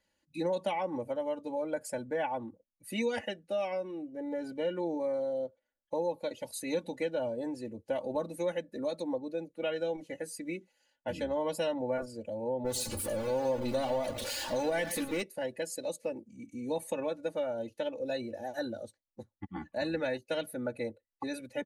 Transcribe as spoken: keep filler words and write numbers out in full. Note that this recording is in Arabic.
دي نقطة عامة، فأنا برضو بقول لك سلبية عامة. في واحد طبعا بالنسبة له آه، هو ك- شخصيته كده ينزل وبتاع، وبرضه في واحد الوقت الموجود اللي انت بتقول عليه ده هو مش هيحس بيه، عشان هو مثلا مبذر او هو مسرف او هو بيضيع وقت او هو قاعد في البيت، فهيكسل اصلا ي- يوفر الوقت ده، فهيشتغل قليل اقل اصلا، مم. اقل ما هيشتغل في المكان. في ناس بتحب